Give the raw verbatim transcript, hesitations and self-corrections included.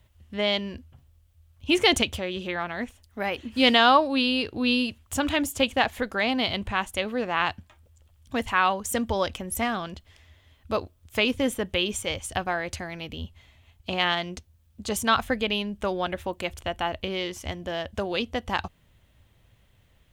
then he's going to take care of you here on earth. Right. You know, we we sometimes take that for granted and passed over that with how simple it can sound. But faith is the basis of our eternity. And just not forgetting the wonderful gift that that is and the, the weight that that